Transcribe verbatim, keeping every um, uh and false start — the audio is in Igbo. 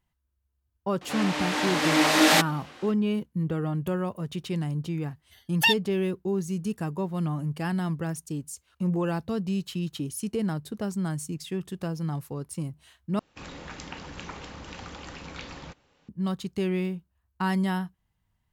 ọchụnta ego na onye ndọrọndọrọ ọchịchị Naịjirịa nke jere ozi dịka gọvanọ nke Anambra steeti ugboro atọ dị iche iche site na two thousand six ruo two thousand fourteen nọchitere anya